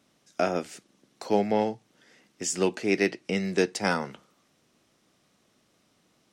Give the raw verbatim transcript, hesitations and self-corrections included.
of Como is located in the town.